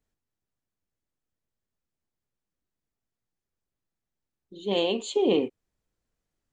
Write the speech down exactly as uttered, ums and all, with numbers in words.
Gente,